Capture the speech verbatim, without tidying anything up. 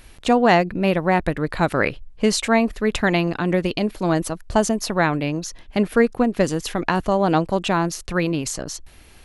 Joeg made a rapid recovery, his strength returning under the influence of pleasant surroundings and frequent visits from Ethel and Uncle John's three nieces.